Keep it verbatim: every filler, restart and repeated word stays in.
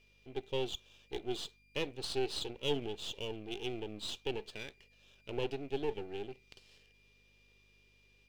because it was emphasis and onus on the England spin attack, and they didn't deliver really.